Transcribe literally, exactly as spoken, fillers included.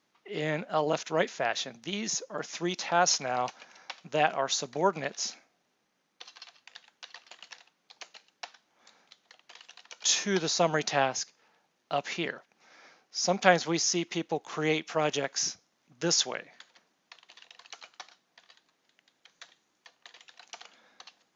in a left-right fashion. These are three tasks now that are subordinates to the summary task up here. Sometimes we see people create projects this way.